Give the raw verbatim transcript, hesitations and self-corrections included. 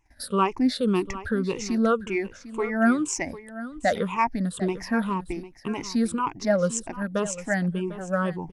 Likely she meant to prove that she loved you for your own sake, that your happiness makes her happy, and that she is not jealous of her best friend being her rival.